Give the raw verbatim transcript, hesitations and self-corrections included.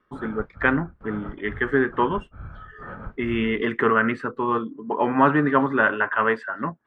el Vaticano, el, el jefe de todos, eh, el que organiza todo, el, o más bien digamos la, la cabeza, ¿no?